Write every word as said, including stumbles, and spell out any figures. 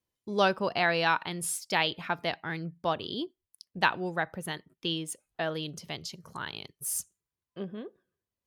local area and state have their own body that will represent these early intervention clients. Mm-hmm.